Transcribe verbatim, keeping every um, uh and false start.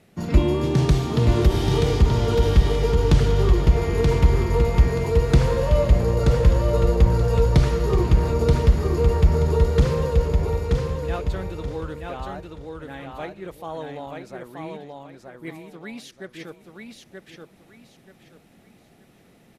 You to follow along as I read. We have three scripture, three scripture, three scripture.